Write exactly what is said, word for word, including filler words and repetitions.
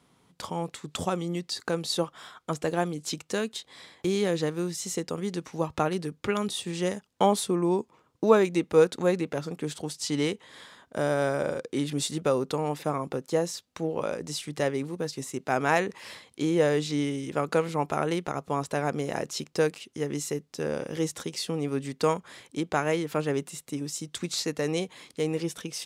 trente ou trois minutes comme sur Instagram et TikTok. Et euh, j'avais aussi cette envie de pouvoir parler de plein de sujets en solo ou avec des potes ou avec des personnes que je trouve stylées. Euh, et je me suis dit bah autant faire un podcast pour euh, discuter avec vous parce que c'est pas mal. Et euh, j'ai, enfin, comme j'en parlais par rapport à Instagram et à TikTok, il y avait cette euh, restriction au niveau du temps. Et pareil, enfin j'avais testé aussi Twitch cette année, il y a une restriction